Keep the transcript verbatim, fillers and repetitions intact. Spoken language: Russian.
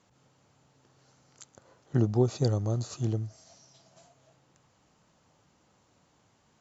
любовь и роман фильм